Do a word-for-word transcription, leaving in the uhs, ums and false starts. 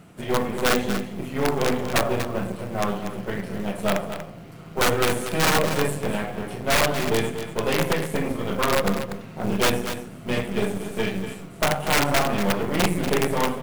the organization, if you're going to help implement the technology to bring it to the next level. Where there is still a disconnect, where technology is, well, they fix things when they're broken, and the business make the business decisions. That can't happen anymore. The reason the biggest